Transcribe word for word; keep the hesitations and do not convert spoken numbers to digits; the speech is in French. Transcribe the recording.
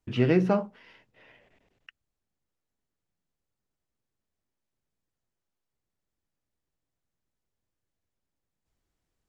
Je dirais ça?